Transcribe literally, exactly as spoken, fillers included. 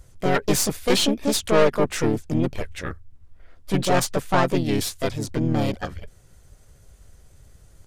there is sufficient historical truth in the picture to justify the use that has been made of it.